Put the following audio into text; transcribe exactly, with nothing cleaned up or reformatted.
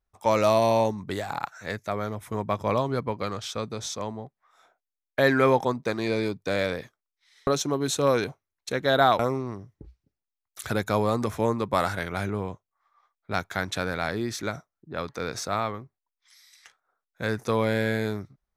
Colombia. Esta vez nos fuimos para Colombia porque nosotros somos el nuevo contenido de ustedes. Próximo episodio. Check it out. Están recaudando fondos para arreglar las canchas de la isla. Ya ustedes saben. Esto es